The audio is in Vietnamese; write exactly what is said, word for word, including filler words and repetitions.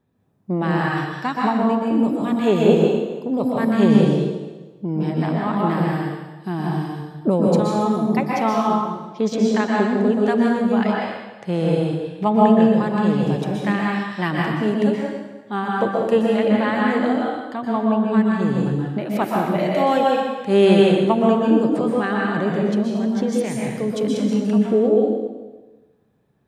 mà các vong linh cũng được hoan hỉ, cũng được hoan hỉ. Đã gọi là à, đồ cho, cách cho. Khi chúng ta cúng với tâm như vậy thì vong linh được hoan hỉ và chúng ta làm các nghi thức à, tụng kinh lễ bái nữa, các vong linh hoan hỉ lễ Phật một lễ thôi thì vong linh cũng được phước báo. Ở đây thầy chúng muốn chia sẻ cái câu chuyện trong kinh Pháp Cú.